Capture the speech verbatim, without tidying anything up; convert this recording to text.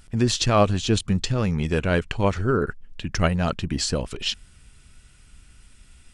And this child has just been telling me that I've taught her to try not to be selfish.